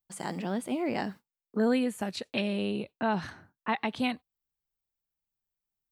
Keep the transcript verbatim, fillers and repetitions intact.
Los Angeles area. Lily is such a, uh, I, I can't,